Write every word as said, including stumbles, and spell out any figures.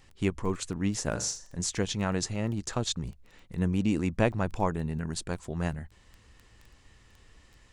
He approached the recess, and stretching out his hand, he touched me, and immediately begged my pardon in a respectful manner.